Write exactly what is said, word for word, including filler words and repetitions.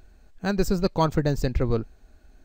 and this is the confidence interval.